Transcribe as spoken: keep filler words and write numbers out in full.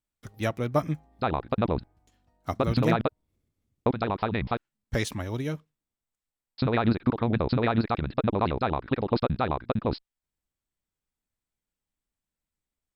Click the upload button. Dialog. Button upload. Upload again. Open dialog file name. File. Paste my audio. Snow A I Music. Google Chrome window. Snow A I Music document. Button upload audio. Dialog. Clickable close button. Dialog. Button close.